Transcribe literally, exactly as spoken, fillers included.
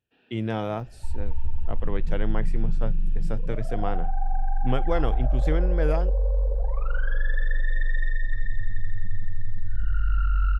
Y nada, se- aprovechar al máximo esas, esas tres semanas. Me- bueno, inclusive me dan